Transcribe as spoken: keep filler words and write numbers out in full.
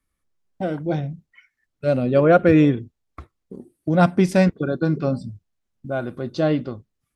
Eh, Bueno, bueno, yo voy a pedir unas pizzas en Toreto entonces. Dale, pues chaito.